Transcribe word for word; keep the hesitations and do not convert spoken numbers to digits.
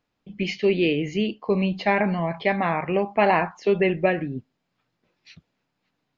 I pistoiesi cominciarono a chiamarlo Palazzo del Balì.